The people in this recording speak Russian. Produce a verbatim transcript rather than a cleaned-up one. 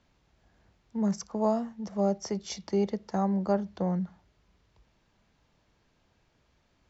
москва двадцать четыре там гордон